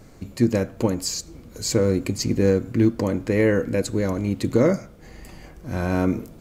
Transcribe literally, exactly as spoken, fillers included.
to that point. So you can see the blue point there, that's where I need to go. Um,